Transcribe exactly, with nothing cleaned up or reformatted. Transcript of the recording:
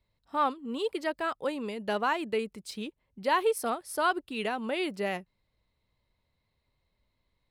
हम नीक जकाँ ओहिमे दवाइ दैत छी जाहिसँ सब कीड़ा मरि जाय।